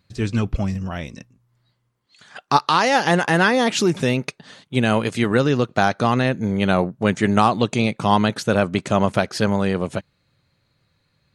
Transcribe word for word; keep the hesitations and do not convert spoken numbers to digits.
there's no point in writing it. I and and I actually think, you know, if you really look back on it, and you know, when if you're not looking at comics that have become a facsimile of a